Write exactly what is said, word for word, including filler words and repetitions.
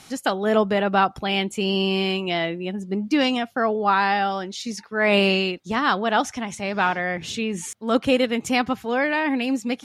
just a little bit about planting, and has been doing it for a while, and she's great. Yeah, what else can I say about her? She's located in Tampa, Florida. Her name's Mickey